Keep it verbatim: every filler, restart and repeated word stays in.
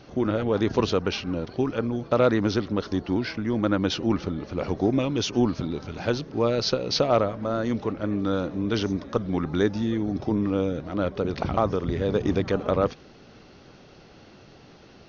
خونا وهذه فرصه باش نقول انه قراري ما زلت ما خديتوش. اليوم انا مسؤول في الحكومه، مسؤول في الحزب، وسارى ما يمكن ان نجم نقدمه لبلادي ونكون معناها بطبيعه الحال حاضر لهذا اذا كان ارى